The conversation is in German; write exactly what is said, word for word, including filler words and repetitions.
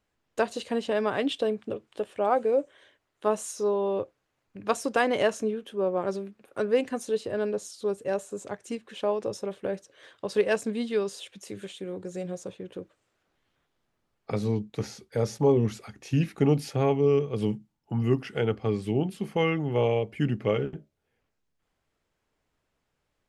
dachte ich, kann ich ja immer einsteigen mit 'ner der Frage, was so was so deine ersten YouTuber waren. Also, an wen kannst du dich erinnern, dass du als erstes aktiv geschaut hast oder vielleicht auch so die ersten Videos spezifisch, die du gesehen hast auf YouTube? Also das erste Mal, wo ich es aktiv genutzt habe, also um wirklich einer Person zu folgen, war PewDiePie.